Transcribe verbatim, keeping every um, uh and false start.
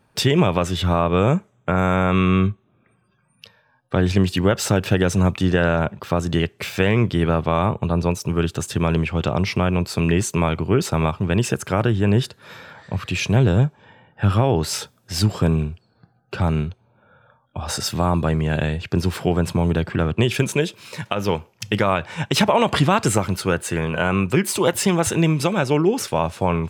Thema, was ich habe, ähm, weil ich nämlich die Website vergessen habe, die der quasi der Quellengeber war. Und ansonsten würde ich das Thema nämlich heute anschneiden und zum nächsten Mal größer machen, wenn ich es jetzt gerade hier nicht auf die Schnelle heraussuchen kann. Oh, es ist warm bei mir, ey. Ich bin so froh, wenn es morgen wieder kühler wird. Nee, ich find's nicht. Also, egal. Ich habe auch noch private Sachen zu erzählen. Ähm, willst du erzählen, was in dem Sommer so los war von